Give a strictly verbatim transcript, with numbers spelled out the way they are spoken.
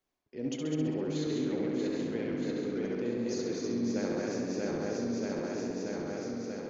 Entering or state within sixteen sounds and sounds and sounds and sounds and sounds.